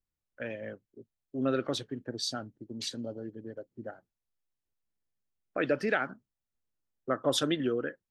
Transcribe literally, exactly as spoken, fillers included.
È una delle cose più interessanti che mi è sembrata di vedere a Tirana. Poi da Tirana la cosa migliore